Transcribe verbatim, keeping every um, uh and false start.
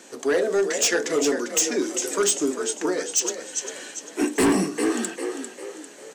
The Brandenburg Concerto Number Two, the first movement is bridged.